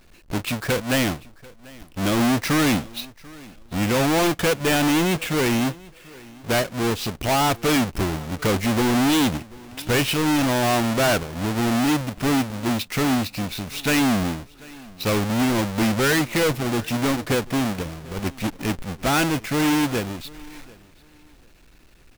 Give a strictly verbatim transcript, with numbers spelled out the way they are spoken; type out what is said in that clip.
that you cut down. Know your trees. You don't want to cut down any tree that will supply food for you, because you're going to need it, especially in a long battle. You're going to need the food of these trees to sustain you. So, you know, be very careful that you don't cut them down. But if you, if you find a tree that is